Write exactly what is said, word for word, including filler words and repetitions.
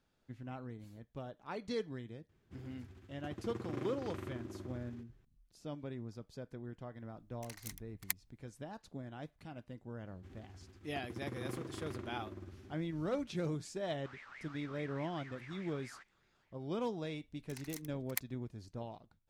if you're not reading it. But I did read it, mm-hmm. and I took a little offense when somebody was upset that we were talking about dogs and babies, because that's when I kind of think we're at our best. Yeah, exactly. That's what the show's about. I mean, Rojo said to me later on that he was a little late because he didn't know what to do with his dog.